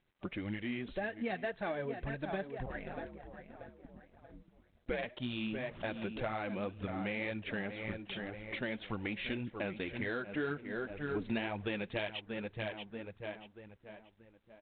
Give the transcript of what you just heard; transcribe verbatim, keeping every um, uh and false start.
opportunities. That, yeah, that's how I would yeah, put it. The best brand. Becky, Becky, at the time of the man transfer, transformation as a character, was now then attached, then attached, then attached, then attached, then attached, then attached.